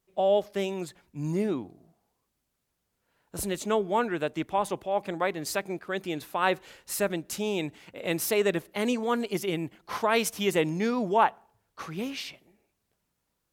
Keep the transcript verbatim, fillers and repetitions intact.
all things new. Listen, it's no wonder that the Apostle Paul can write in Second Corinthians five seventeen and say that if anyone is in Christ, he is a new what? Creation.